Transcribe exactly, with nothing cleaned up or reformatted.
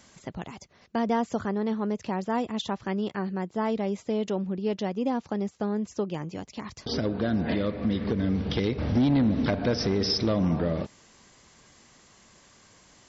سپارد. بعد از سخنان حامد کرزی، اشرف غنی احمدزی رئیس جمهوری جدید افغانستان سوگند یاد کرد. سوگند یاد میکنم که دین مقدس اسلام را